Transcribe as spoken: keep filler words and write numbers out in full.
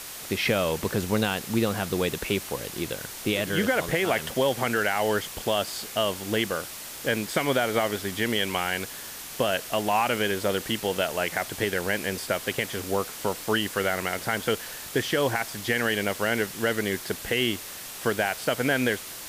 the show because we're not we don't have the way to pay for it either. The editor, you've got to pay like twelve hundred hours plus of labor, and some of that is obviously Jimmy and mine, but a lot of it is other people that like have to pay their rent and stuff. They can't just work for free for that amount of time. So the show has to generate enough re- revenue to pay for that stuff. And then there's